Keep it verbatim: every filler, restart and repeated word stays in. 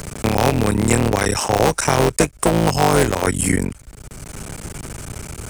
我們認為可靠的公開來源